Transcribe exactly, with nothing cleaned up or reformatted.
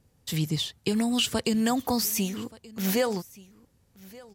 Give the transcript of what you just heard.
vídeos. Eu não, os ve- eu não consigo vê-lo.